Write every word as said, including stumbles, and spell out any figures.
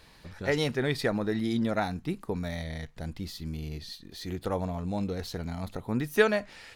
E niente, noi siamo degli ignoranti, come tantissimi si ritrovano al mondo essere nella nostra condizione.